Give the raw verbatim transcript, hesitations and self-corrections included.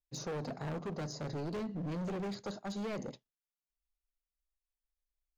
De soarte auto dat se ride mindere wichtich as earder.